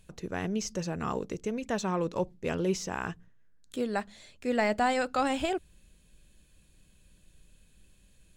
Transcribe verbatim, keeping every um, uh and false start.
hyvä ja mistä sä nautit ja mitä sä haluat oppia lisää. Kyllä, kyllä ja tämä ei ole kauhean helppo.